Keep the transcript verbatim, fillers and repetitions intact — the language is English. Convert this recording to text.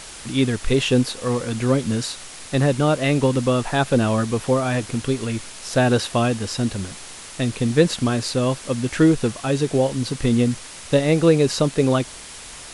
either patience or adroitness, and had not angled above half an hour before I had completely satisfied the sentiment, and convinced myself of the truth of Isaac Walton's opinion that angling is something like